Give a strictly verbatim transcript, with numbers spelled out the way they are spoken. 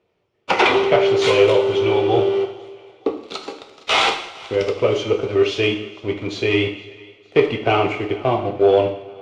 Cash the soil off as normal. If we have a closer look at the receipt, we can see fifty pounds for your compartment one,